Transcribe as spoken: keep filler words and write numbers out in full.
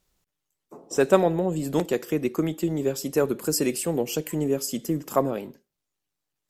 Cet amendement vise donc à créer des comités universitaires de présélection dans chaque université ultramarine.